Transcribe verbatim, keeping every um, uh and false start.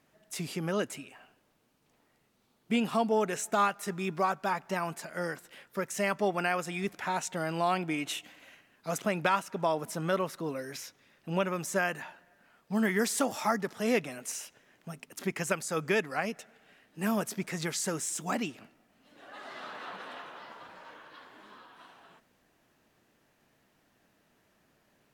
to humility. Being humbled is thought to be brought back down to earth. For example, when I was a youth pastor in Long Beach, I was playing basketball with some middle schoolers, and one of them said, "Werner, you're so hard to play against." I'm like, "It's because I'm so good, right?" "No, it's because you're so sweaty."